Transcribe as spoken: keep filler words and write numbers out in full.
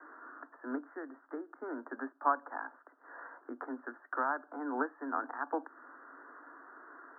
So make sure to stay tuned to this podcast. You can subscribe and listen on Apple